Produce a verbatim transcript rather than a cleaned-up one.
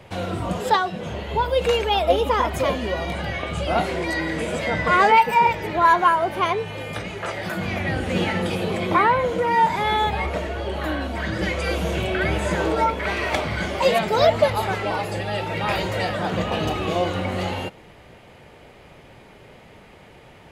So, what would you rate these out of ten? Huh? I rate it twelve out of ten. I rate it... It's good, but...